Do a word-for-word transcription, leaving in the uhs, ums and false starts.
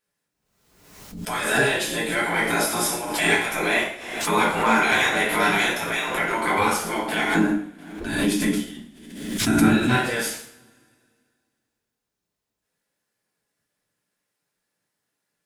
Pois é, a gente tem que ver como é que tá a situação do tempo também. Falar com o Aranha, né? Que o Aranha também não perdeu o cabaço pra pegar, né? A gente tem que analisar disso.